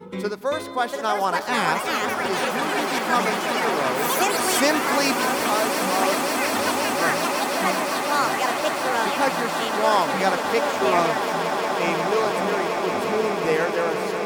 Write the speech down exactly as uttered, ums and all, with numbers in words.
So the first question I want to ask is, do you become a hero simply because of... Because you're strong. You got a picture of a military platoon there. There are